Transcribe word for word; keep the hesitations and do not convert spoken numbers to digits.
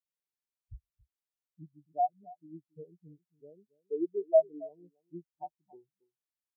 He decided to return to his then stable level as long as possible.